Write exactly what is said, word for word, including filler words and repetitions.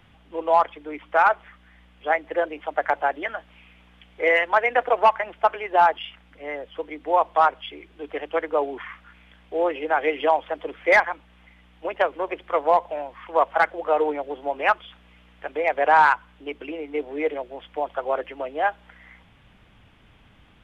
no norte do estado, já entrando em Santa Catarina, é, mas ainda provoca instabilidade é, sobre boa parte do território gaúcho. Hoje, na região centro-serra, muitas nuvens provocam chuva fraca ou garoa em alguns momentos. Também haverá neblina e nevoeiro em alguns pontos agora de manhã.